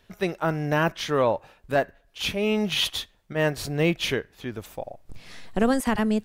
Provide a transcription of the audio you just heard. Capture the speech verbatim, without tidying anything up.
something unnatural that changed man's nature through the fall. 여러분, 사람이